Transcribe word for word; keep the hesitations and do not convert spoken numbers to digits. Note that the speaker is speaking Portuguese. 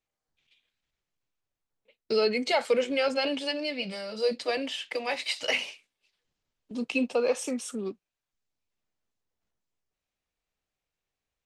Mas eu digo já, foram os melhores anos da minha vida. Os oito anos que eu mais gostei. Do quinto ao décimo segundo.